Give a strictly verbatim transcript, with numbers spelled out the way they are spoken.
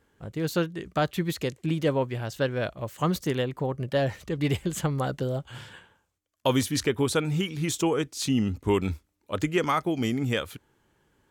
Og det er jo så bare typisk, at lige der, hvor vi har svært ved at fremstille alle kortene, der, der bliver det alt sammen meget bedre. Og hvis vi skal gå sådan en helt historieteam på den, og det giver meget god mening her,